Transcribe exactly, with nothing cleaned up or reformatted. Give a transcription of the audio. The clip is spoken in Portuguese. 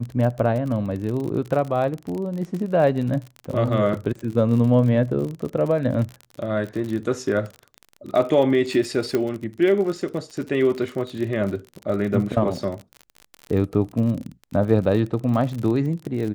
muito minha praia não, mas eu, eu trabalho por necessidade, né? Então, Aham. precisando no momento, eu tô trabalhando. Ah, entendi, tá certo. Atualmente esse é o seu único emprego ou você, você tem outras fontes de renda, além da Então, musculação? eu tô com, na verdade, eu tô com mais dois empregos.